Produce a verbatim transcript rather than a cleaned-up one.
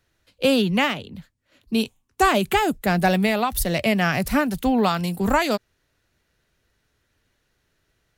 ei näin. Niin tämä ei käykään tälle meidän lapselle enää, että häntä tullaan niin kuin rajoittamaan.